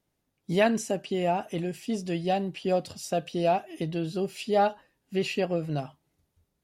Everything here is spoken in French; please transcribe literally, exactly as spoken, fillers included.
Jan Sapieha est le fils de Jan Piotr Sapieha et de Zofia Wejcherówna.